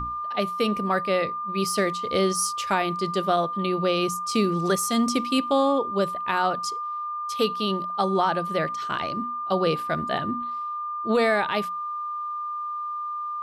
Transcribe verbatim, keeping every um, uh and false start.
I think market research is trying to develop new ways to listen to people without taking a lot of their time away from them. Where I